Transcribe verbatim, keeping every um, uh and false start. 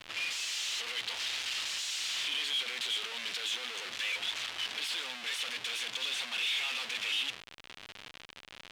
Correcto. Tienes ese derecho, Zoro, mientras yo lo golpeo. Ese hombre está detrás de toda esa marejada de delito.